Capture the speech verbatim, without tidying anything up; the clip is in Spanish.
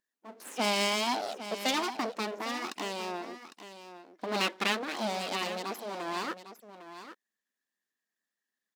O sea, sígueme contando eh, como la trama y la primera segunda.